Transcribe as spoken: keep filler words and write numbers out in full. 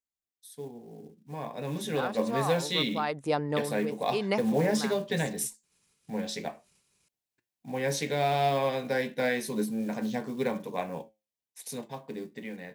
そう、まあ、あの、むしろなん Not か at 珍 all, しい replied the 野 unknown 菜と with かあ、でももや ineffable しが売ってないで majesty. す。もやしが。もやしがだいたいそうですね、なんかにひゃくグラムとか、あの、普通のパックで売ってるようなや